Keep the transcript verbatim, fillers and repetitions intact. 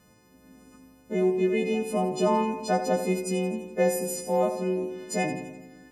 We will be reading from John chapter fifteen, verses four through ten.